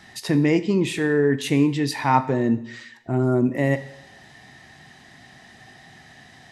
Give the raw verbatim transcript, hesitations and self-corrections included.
to making sure changes happen um, and